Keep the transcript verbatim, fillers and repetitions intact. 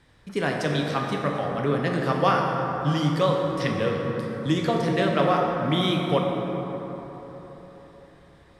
ที่ไรจะมีคำที่ประกอบมาด้วยนั่นคือคำว่า legal tender legal tender แปลว่ามีกฎ